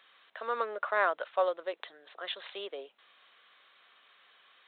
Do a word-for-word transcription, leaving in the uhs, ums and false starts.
Come among the crowd that follow the victims. I shall see thee.